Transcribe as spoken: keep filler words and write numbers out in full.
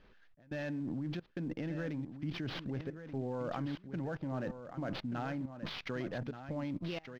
And then we've just been integrating features with it for, I mean, we've been working on it pretty much nine months straight at this point. Yeah.